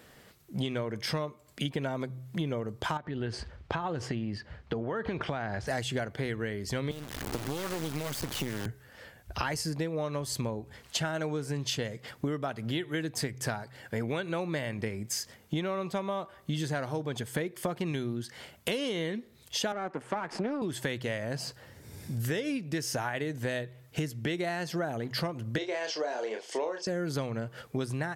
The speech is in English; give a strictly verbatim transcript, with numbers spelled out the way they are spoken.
you know, the Trump economic, you know, the populist policies, the working class actually got a pay raise. You know what I mean? The border was more secure. ISIS didn't want no smoke. China was in check. We were about to get rid of TikTok. There wasn't no mandates. You know what I'm talking about? You just had a whole bunch of fake fucking news. And shout out to Fox News, fake ass. They decided that his big ass rally, Trump's big ass rally in Florence, Arizona, was not